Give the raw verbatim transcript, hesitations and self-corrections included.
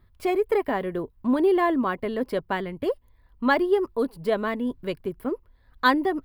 చరిత్రకారుడు ముని లాల్ మాటల్లో చెప్పాలంటే, మరియమ్ ఉజ్ జమానీ వ్యక్తిత్వం, అందం